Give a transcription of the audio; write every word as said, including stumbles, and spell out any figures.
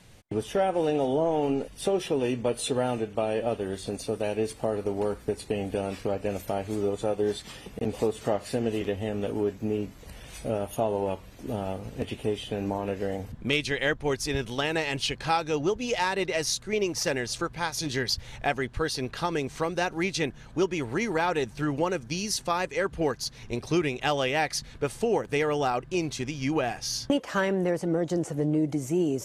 He was traveling alone socially, but surrounded by others, and so that is part of the work that's being done to identify who those others in close proximity to him that would need uh, follow-up uh, education and monitoring. Major airports in Atlanta and Chicago will be added as screening centers for passengers. Every person coming from that region will be rerouted through one of these five airports, including L A X, before they are allowed into the U S Anytime there's emergence of a new disease,